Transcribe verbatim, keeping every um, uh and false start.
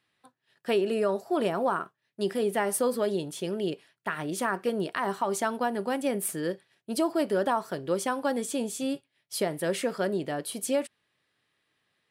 可以利用互联网，你可以在搜索引擎里打一下跟你爱好相关的关键词，你就会得到很多相关的信息，选择适合你的去接触。